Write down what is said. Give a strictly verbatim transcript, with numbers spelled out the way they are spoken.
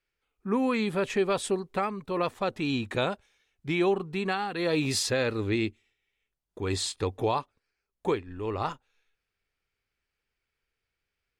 Lui faceva soltanto la fatica di ordinare ai servi questo qua, quello là.